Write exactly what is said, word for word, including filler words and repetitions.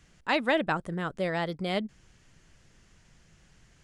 "I've read about them out there," added Ned.